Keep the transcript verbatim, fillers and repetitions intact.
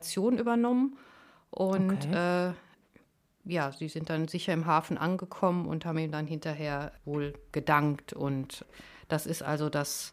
übernommen. Und okay. äh, ja, sie sind dann sicher im Hafen angekommen und haben ihm dann hinterher wohl gedankt. Und das ist also das